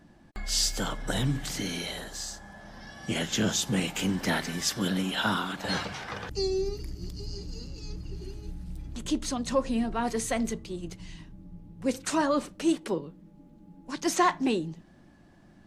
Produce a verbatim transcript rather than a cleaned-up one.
Stop them tears. You're just making Daddy's willy harder. He keeps on talking about a centipede with twelve people. What does that mean?